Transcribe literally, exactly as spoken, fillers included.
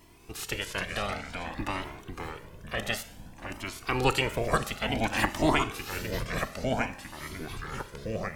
to get that done. But, but I just, I just, I'm looking forward to getting to that point. To getting to that point.